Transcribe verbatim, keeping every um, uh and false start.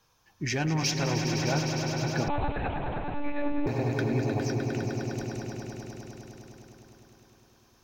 Ja no estarà obligat a acabar el camí del futur.